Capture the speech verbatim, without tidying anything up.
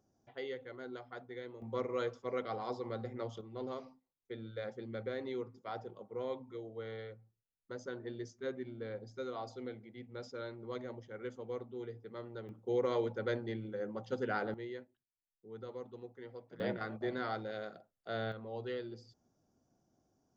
تحية كمان لو حد جاي من بره يتفرج على العظمة اللي احنا وصلنا لها في ال- في المباني وارتفاعات الأبراج. ومثلا الاستاد ال- استاد العاصمة الجديد مثلا واجهة مشرفة برضو لاهتمامنا بالكورة وتبني الماتشات العالمية. وده برضو ممكن يحط العين تمام. عندنا على آه، مواضيع الاس-